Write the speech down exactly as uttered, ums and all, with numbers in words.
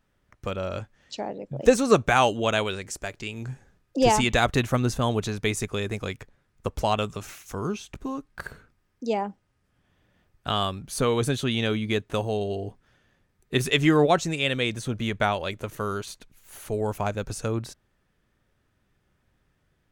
But uh, tragically, this was about what I was expecting yeah. to see adapted from this film, which is basically, I think, like the plot of the first book. Yeah. Um. So essentially, you know, you get the whole. If if you were watching the anime, this would be about like the first four or five episodes.